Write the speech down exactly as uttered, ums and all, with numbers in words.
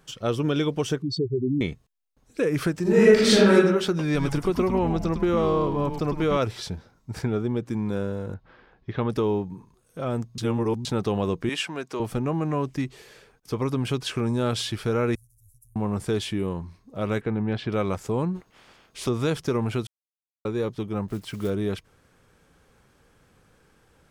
Ας δούμε λίγο πώς έκλεισε η φετινή. Ναι, η φετινή έκλεισε με εντελώς αντιδιαμετρικό τρόπο με τον οποίο, από τον οποίο άρχισε. Δηλαδή με την, ε, είχαμε το, αν ξέρουμε να το ομαδοποιήσουμε, το φαινόμενο ότι στο πρώτο μισό της χρονιάς η Ferrari μονοθέσιο, αλλά έκανε μια σειρά λαθών. Στο δεύτερο μισό της, δηλαδή από τον Grand Prix της Ουγγαρίας,